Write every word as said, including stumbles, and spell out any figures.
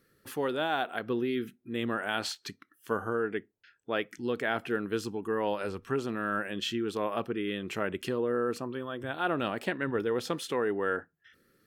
For that, I believe Namor asked to, for her to like look after Invisible Girl as a prisoner, and she was all uppity and tried to kill her or something like that. I don't know. I can't remember. There was some story where